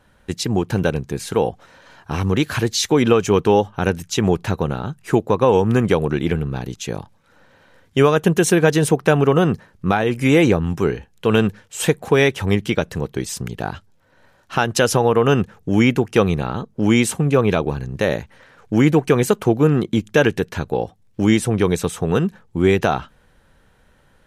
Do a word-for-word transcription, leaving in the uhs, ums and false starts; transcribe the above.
듣지 못한다는 뜻으로 아무리 가르치고 일러주어도 알아듣지 못하거나 효과가 없는 경우를 이루는 말이죠. 이와 같은 뜻을 가진 속담으로는 말귀의 연불 또는 쇠코의 경읽기 같은 것도 있습니다. 한자 성어로는 우이독경이나 우이송경이라고 하는데 우이독경에서 독은 읽다를 뜻하고 우이송경에서 송은 외다,